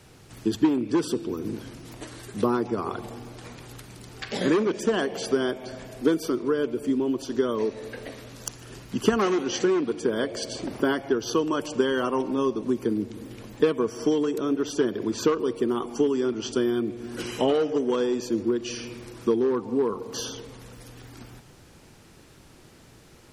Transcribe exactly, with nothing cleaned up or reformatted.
is being disciplined by God. And in the text that Vincent read a few moments ago, you cannot understand the text. In fact, there's so much there, I don't know that we can ever fully understand it. We certainly cannot fully understand all the ways in which the Lord works.